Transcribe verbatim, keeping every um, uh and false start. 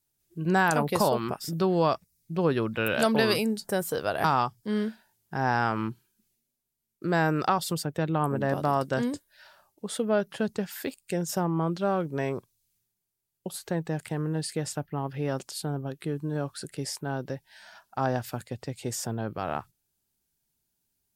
när de okay, kom, då, då gjorde det. De blev och, intensivare. Ja. Mm. Um, men ja, som sagt, jag la mig där i badet. Mm. Och så var jag, tror att jag fick en sammandragning. Och så tänkte jag, okej, okay, men nu ska jag slappna av helt. Så jag bara, gud, nu är jag också kissnödig. Ja, jag fuck it, jag kissar nu bara.